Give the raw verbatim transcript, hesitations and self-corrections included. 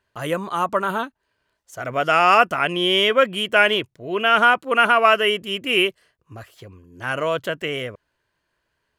अयम् आपणः सर्वदा तान्येव गीतानि पुनः पुनः वादयति इति मह्यं न रोचते एव।